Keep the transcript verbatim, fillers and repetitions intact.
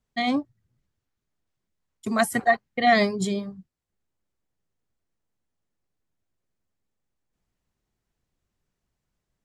né? De uma cidade grande.